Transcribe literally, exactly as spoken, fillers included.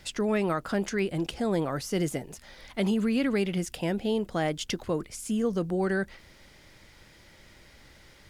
destroying our country and killing our citizens. And he reiterated his campaign pledge to, quote, seal the border